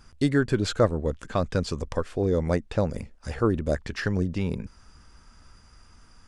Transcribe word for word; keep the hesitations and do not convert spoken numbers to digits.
Eager to discover what the contents of the portfolio might tell me, I hurried back to Trimley Dean.